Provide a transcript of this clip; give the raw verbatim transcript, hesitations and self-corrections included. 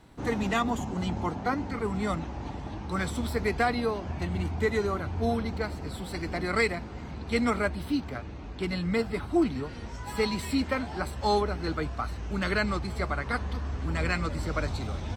Terminamos una importante reunión con el subsecretario del Ministerio de Obras Públicas, el subsecretario Herrera, quien nos ratifica que en el mes de julio se licitan las obras del bypass. Una gran noticia para Castro, una gran noticia para Chiloé.